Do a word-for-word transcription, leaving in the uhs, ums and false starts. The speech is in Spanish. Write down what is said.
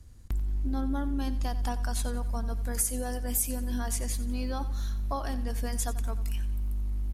Normalmente ataca solo cuando percibe agresiones hacia su nido o en defensa propia.